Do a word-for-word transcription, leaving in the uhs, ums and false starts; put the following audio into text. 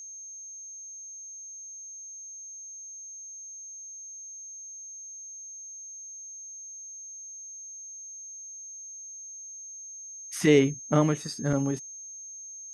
Sei, amo esse, amo esse.